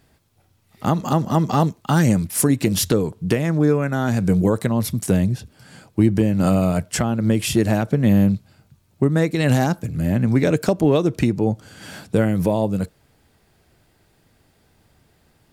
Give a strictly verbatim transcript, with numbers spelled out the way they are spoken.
I'm, I'm, I'm, I'm, I am freaking stoked. Dan Wheeler and I have been working on some things. We've been uh, trying to make shit happen, and we're making it happen, man. And we got a couple other people that are involved in a